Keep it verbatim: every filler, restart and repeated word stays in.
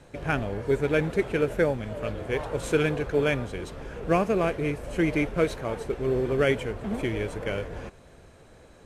Panel with a lenticular film in front of it, or cylindrical lenses, rather like the three D postcards that were all the rage a mm-hmm. few years ago.